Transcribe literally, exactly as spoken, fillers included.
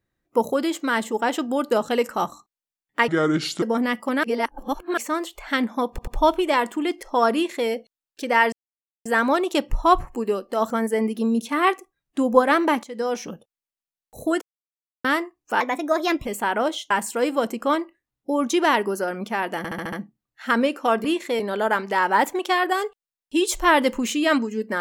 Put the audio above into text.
با خودش معشوقش رو برد داخل کاخ. اگر اشتباه نکنم الکساندر تنها پاپی در طول تاریخه که در زمانی که پاپ بود و داخل زندگی میکرد دوباره بچه دار شد. خود من و البته گاهی هم پسراش اسرای واتیکان اورجی برگزار میکردن. همه کاردی خیلی نالار هم دعوت میکردن. هیچ پرده پوشی هم وجود نداشت.